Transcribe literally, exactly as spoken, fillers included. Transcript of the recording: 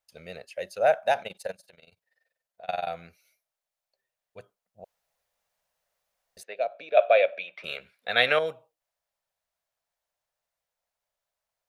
to the minutes, right? So that that made sense to me. Um, with they got beat up by a B team, and I know